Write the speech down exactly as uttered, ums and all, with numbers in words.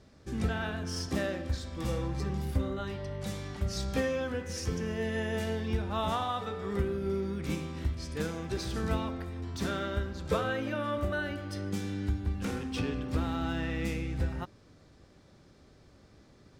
Mass explodes in flight, spirit still, you harbor broody, still this rock turns by your might, nurtured by the